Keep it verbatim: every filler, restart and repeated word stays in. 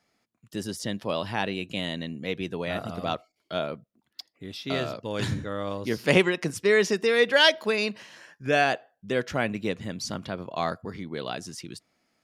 this is tinfoil Hattie again, and maybe the way Uh-oh. I think about uh, here she uh, is, boys and girls, your favorite conspiracy theory drag queen, that they're trying to give him some type of arc where he realizes he was